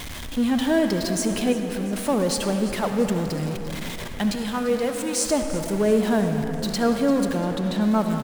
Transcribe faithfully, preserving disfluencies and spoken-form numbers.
He had heard it as he came from the forest where he cut wood all day, and he hurried every step of the way home to tell Hildegard and her mother.